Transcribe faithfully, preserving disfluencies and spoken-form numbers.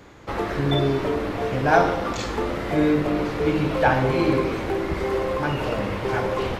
คือเห็นแล้วคือมีจิตใจที่มั่นคงครับ